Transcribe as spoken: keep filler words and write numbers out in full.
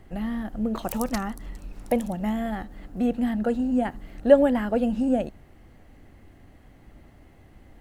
หน้ามึงขอโทษนะเป็นหัวหน้าบีบงานก็เหี้ยเรื่องเวลาก็ยังเหี้ย